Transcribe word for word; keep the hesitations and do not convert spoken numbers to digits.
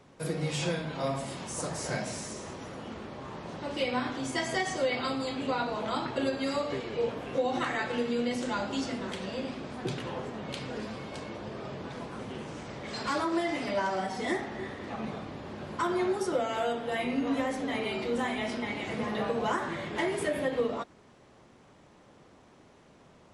Definition of success. Okay ပါဒီ success ဆိုရင်အောင်မြင်မှုပါပေါ့နော်ဘယ်လိုမျိုးဘောဟာရဘယ်လိုမျိုးလဲဆိုတာကိုသိချင်ပါတယ်တဲ့အားလုံးပဲမင်္ဂလာပါရှင်အောင်မြင်မှုဆိုတာတော့ blind ရရှိနိုင်တဲ့ကြိုးစားရရှိနိုင်တဲ့အရာတစ်ခုပါအဲ့ဒီ success ကို